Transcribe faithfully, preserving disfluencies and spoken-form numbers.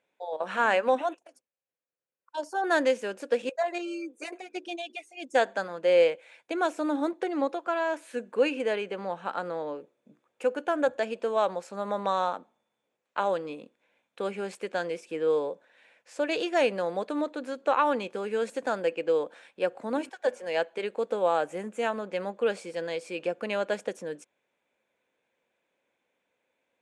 もう、はい、もうほんとにあ、そうなんですよ。ちょっと左全体的に行き過ぎちゃったので、で、ま、そのほんとに元からすっごい左でもう、はあの、極端だった人はもうそのまま青に投票してたんですけど、それ以外のもともとずっと青に投票してたんだけど、いや、この人たちのやってることは全然あのデモクラシーじゃないし、逆に私たちのじ